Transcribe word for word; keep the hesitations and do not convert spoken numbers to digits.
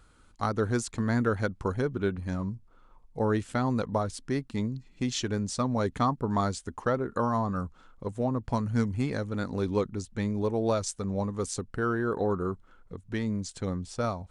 Either his commander had prohibited him, or he found that by speaking he should in some way compromise the credit or honor of one upon whom he evidently looked as being little less than one of a superior order of beings to himself.